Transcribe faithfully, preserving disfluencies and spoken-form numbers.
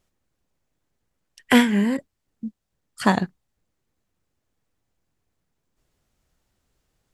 อ่าค่ะ